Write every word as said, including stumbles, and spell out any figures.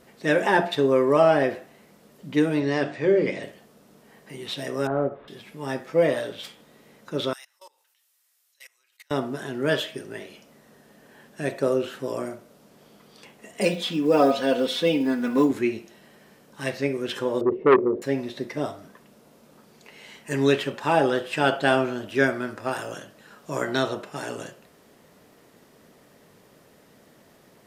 they're apt to arrive during that period. And you say, well, it's my prayers, because I hoped they would come and rescue me. That goes for... H G Wells had a scene in the movie, I think it was called The Fatal Things to Come, in which a pilot shot down a German pilot, or another pilot.